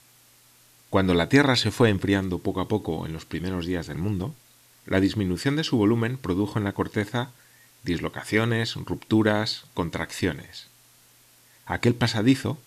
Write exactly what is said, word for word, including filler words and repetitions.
Cuando la Tierra se fue enfriando poco a poco en los primeros días del mundo, la disminución de su volumen produjo en la corteza dislocaciones, rupturas, contracciones. Aquel pasadizo